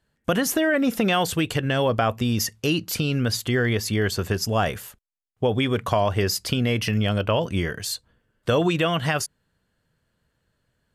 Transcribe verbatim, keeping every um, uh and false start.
But is there anything else we can know about these eighteen mysterious years of his life, what we would call his teenage and young adult years? Though we don't have